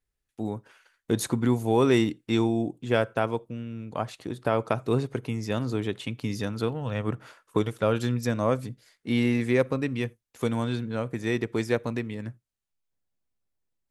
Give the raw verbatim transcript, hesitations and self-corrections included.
Tipo, eu descobri o vôlei, eu já tava com, acho que eu tava com quatorze para quinze anos, ou eu já tinha quinze anos, eu não lembro. Foi no final de dois mil e dezenove e veio a pandemia. Foi no ano de dois mil e dezenove, quer dizer, e depois veio a pandemia, né?